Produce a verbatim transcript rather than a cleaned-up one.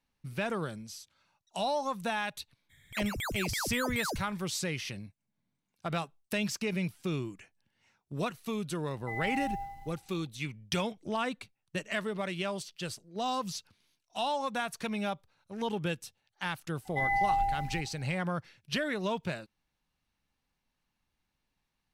veterans, all of that, and a serious conversation about Thanksgiving food. What foods are overrated, what foods you don't like that everybody else just loves. All of that's coming up a little bit after four o'clock. I'm Jason Hammer. Jerry Lopez